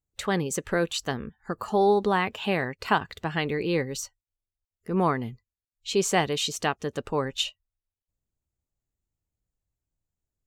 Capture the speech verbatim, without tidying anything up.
Twenties approached them, her coal-black hair tucked behind her ears. "Good morning," she said as she stopped at the porch.